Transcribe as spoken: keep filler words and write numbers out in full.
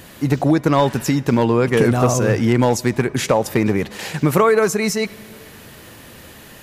in den guten alten Zeiten mal schauen, genau. ob das äh, jemals wieder stattfinden wird. Wir freuen uns riesig.